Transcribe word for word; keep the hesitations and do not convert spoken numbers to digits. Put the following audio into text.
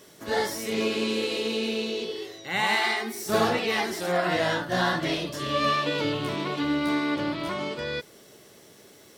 The seed, and so began the story of the Métis.